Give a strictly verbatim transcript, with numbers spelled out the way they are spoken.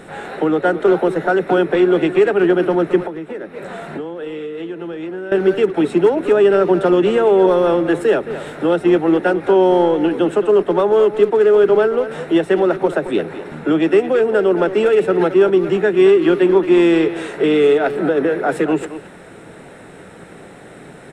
Por lo tanto, los concejales pueden pedir lo que quieran, pero yo me tomo el tiempo que quieran. ¿No? Eh, ellos no me vienen a dar mi tiempo, y si no, que vayan a la Contraloría o a donde sea. ¿No? Así que, por lo tanto, nosotros nos tomamos el tiempo que tenemos que tomarlo y hacemos las cosas bien. Lo que tengo es una normativa, y esa normativa me indica que yo tengo que eh, hacer un...